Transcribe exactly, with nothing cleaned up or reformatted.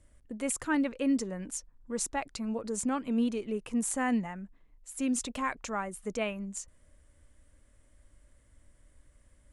But this kind of indolence, respecting what does not immediately concern them, seems to characterize the Danes.